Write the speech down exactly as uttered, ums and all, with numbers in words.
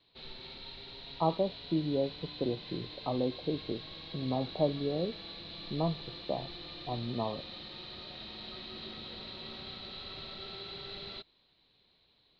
Other studio facilities are located in Montpellier, Manchester and Norwich.